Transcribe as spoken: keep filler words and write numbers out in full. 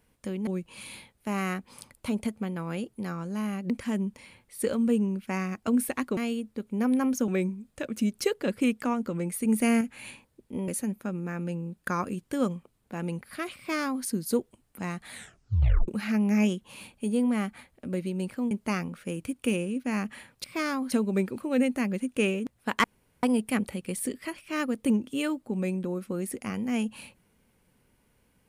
tới nồi. Và thành thật mà nói, nó là đứng thần giữa mình và ông xã của mình được năm năm rồi mình, thậm chí trước cả khi con của mình sinh ra. Cái sản phẩm mà mình có ý tưởng và mình khát khao sử dụng và hàng ngày. Thế nhưng mà bởi vì mình không có nền tảng về thiết kế và khao, chồng của mình cũng không có nền tảng về thiết kế, và anh, anh ấy cảm thấy cái sự khát khao, cái tình yêu của mình đối với dự án này